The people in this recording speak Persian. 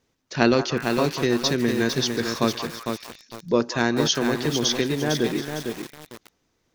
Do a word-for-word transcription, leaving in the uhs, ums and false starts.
طلا که پاکه چه منتش به خاکه. با طعنه شما که مشکلی ندارید.